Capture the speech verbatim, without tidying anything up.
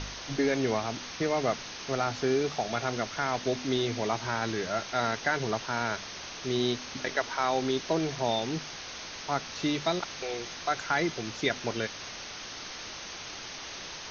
เดือนอยู่อะครับที่ว่าแบบเวลาซื้อของมาทำกับข้าวปุ๊บมีโหระพาเหลืออ่าก้านโหระพามีใบกะเพรามีต้นหอมผักชีฝรั่งตะไคร้ผมเสียบหมดเลย